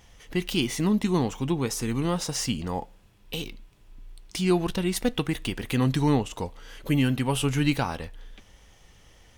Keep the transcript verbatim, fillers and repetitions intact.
Perché se non ti conosco tu puoi essere per un assassino e ti devo portare rispetto perché? Perché non ti conosco, quindi non ti posso giudicare.